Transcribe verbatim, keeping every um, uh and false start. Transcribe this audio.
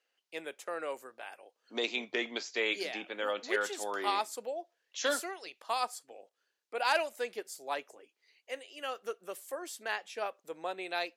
in the turnover battle. Making big mistakes yeah, deep in their own territory. Which is possible. Sure. It's certainly possible. But I don't think it's likely. And, you know, the, the first matchup, the Monday night